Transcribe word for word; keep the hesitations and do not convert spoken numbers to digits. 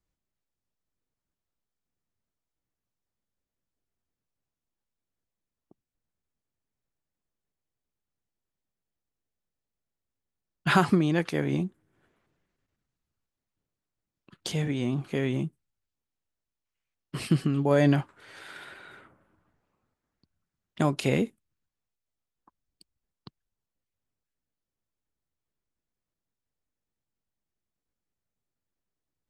Ah, mira, qué bien, qué bien, qué bien. Bueno, ok.